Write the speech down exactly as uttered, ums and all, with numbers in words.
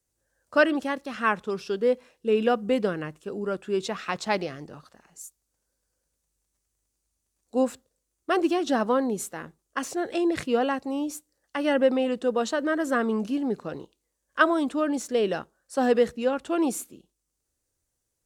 کاری میکرد که هر طور شده لیلا بداند که او را توی چه هچلی انداخته است. گفت من دیگر جوان نیستم. اصلا عین خیالت نیست؟ اگر به میل تو باشد من را زمینگیر میکنی. اما اینطور نیست لیلا. صاحب اختیار تو نیستی.